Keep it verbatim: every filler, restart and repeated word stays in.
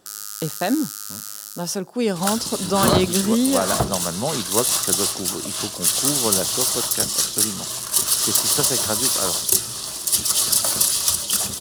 F M. Mmh. D'un seul coup, il rentre dans voilà, les grilles. Doit, voilà, normalement, il, doit, ça doit couvrir, il faut qu'on couvre la source podcast, absolument. Et si ça, ça traduit. Alors,